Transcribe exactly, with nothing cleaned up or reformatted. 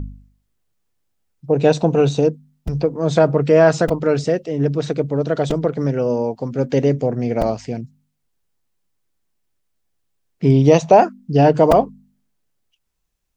¿Por qué has comprado el set? Ento- O sea, ¿por qué has comprado el set? Y le he puesto que por otra ocasión porque me lo compró Tere por mi graduación. Y ya está, ya he acabado.